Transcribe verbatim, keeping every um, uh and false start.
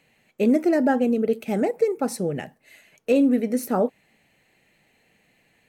එන්නත ලබා ගැනීමට කැමැත්තෙන් පසු වුණත් එයින් විවිධ සෞඛ්‍ය